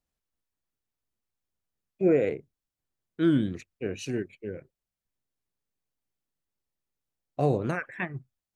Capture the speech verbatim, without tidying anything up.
对，嗯，是是是。哦，那看